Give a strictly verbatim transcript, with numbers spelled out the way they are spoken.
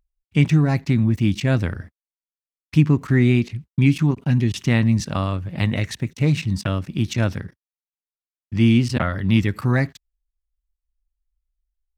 interacting with each other, people create mutual understandings of and expectations of each other. These are neither correct